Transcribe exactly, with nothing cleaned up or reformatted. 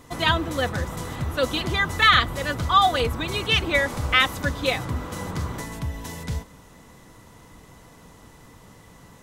Down delivers. So get here fast, and as always, when you get here, ask for Q.